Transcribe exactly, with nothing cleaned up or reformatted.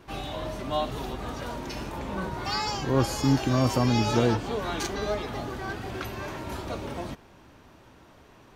بص ميكي ماوس عامل ازاي.